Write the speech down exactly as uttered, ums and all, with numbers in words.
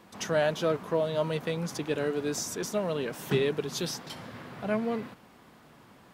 tarantula crawling on me things to get over this. It's not really a fear, but it's just, I don't want